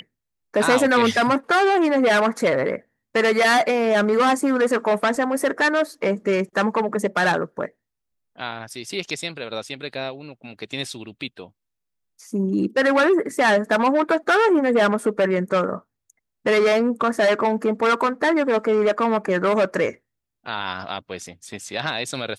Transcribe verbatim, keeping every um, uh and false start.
Entonces Ah, ese ok. nos juntamos todos y nos llevamos chévere. Pero ya eh, amigos así de su confianza muy cercanos, este, estamos como que separados, pues. Ah, sí, sí, es que siempre, ¿verdad? Siempre cada uno como que tiene su grupito. Sí, pero igual, o sea, estamos juntos todos y nos llevamos súper bien todos. Pero ya en cosa de con quién puedo contar, yo creo que diría como que dos o tres. Ah, ah, pues sí, sí, sí. Ajá, a eso me refiero.